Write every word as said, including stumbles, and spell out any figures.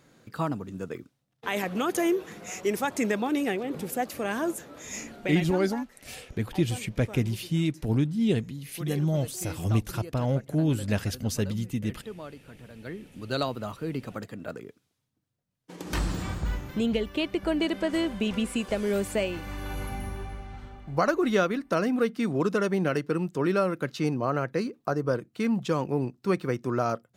காண முடிந்தது. I had no time. In fact, in the morning, I went to search for a house. Et ils ont raison. Bah écoutez, je ne suis pas qualifié pour le dire. Et puis finalement, ça ne remettra pas en cause la responsabilité des privés. நீங்கள் கேட்டுக்கொண்டிருப்பது BBC தமிழோசை. வடகொரியாவில் தலைமுறைக்கு ஒரு தடவை நடைபெறும் தொழிலாளர் கட்சியின் மாநாட்டை அதிபர் கிம் ஜாங் உன் துவக்கி வைத்துள்ளார்.